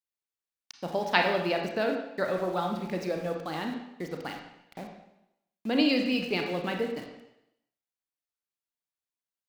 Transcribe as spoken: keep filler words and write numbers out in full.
The whole title of the episode, You're Overwhelmed Because You Have No Plan. Here's the plan. Okay? I'm going to use the example of my business.